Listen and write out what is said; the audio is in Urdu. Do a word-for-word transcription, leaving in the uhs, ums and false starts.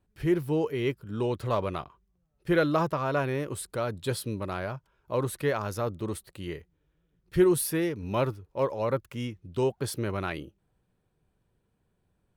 پھر وہ ایک لوتھڑا بنا۔ پھر اللہ تعالیٰ نے اس کا جسم بنایا اور اس کے اعضاء درست کیے۔ پھر اس سے مرد اور عورت کی دو قسمیں بنائیں۔